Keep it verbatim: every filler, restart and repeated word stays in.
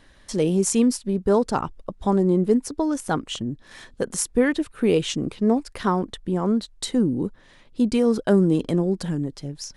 He seems to be built up upon an invincible assumption that the spirit of creation cannot count beyond two. He deals only in alternatives.